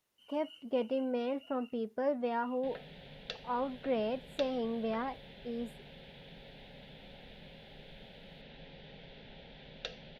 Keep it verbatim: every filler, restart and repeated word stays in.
Kept getting mail from people where who outraged, saying where is